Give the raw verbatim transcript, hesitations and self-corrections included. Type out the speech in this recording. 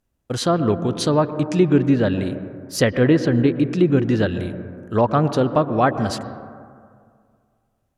वर्सा लोकोत्सवाक इतली गर्दी जाल्ली, सॅटर्डे सण्डे इतली गर्दी जाल्ली, लोकांक चलपाक वाट नासली.